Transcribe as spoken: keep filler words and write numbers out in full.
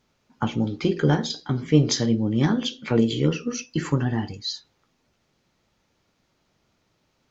Els monticles amb fins cerimonials, religiosos i funeraris.